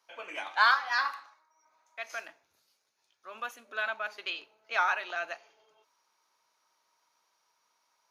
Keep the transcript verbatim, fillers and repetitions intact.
பண்ணுங்க. ஆ ஆ கட் பண்ணு. ரொம்ப சிம்பிளான பர்த்டே, யாரும் இல்லாத.